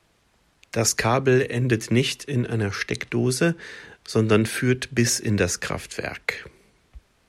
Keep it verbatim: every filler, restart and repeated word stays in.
Das Kabel endet nicht in einer Steckdose, sondern führt bis in das Kraftwerk.